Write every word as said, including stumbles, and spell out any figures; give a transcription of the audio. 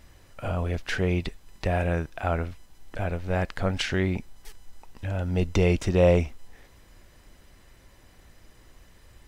Uh, we have trade data out of out of that country uh, midday today.